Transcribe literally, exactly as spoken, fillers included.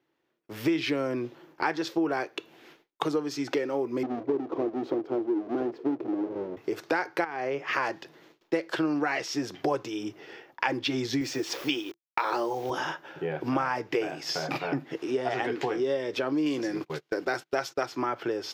vision. I just feel like, because obviously he's getting old, maybe his body can't do sometimes what his mind's thinking. Mm. If that guy had Declan Rice's body and Jesus' feet, oh, yeah, my days. Fair, fair, fair. Yeah, that's a good point. Yeah, do you know what I mean? And that, that's that's that's my place.